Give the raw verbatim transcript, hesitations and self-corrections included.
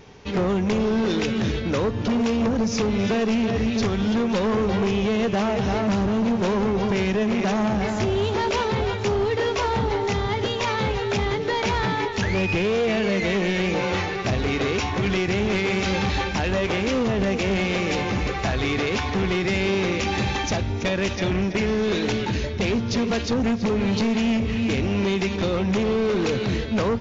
നോക്കിയൊരു സുന്ദരി ചൊല്ലുമോ നീ ഏതാ അറിയുമോ പേരെന്താ അഴകേ അഴകേ തളിരേ കുളിരേ അഴകേ അഴകേ തളിരേ കുളിരേ ചക്കര ചുണ്ടിൽ തേച്ചു വച്ചൊരു പുഞ്ചിരി എന്നിടിക്കൊണ്ടിൽ